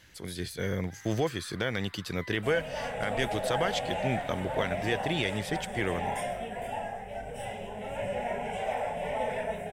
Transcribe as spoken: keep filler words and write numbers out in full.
Вот здесь, в офисе, да, на Никитина три бэ, бегают собачки, ну, там буквально две-три, и они все чипированы.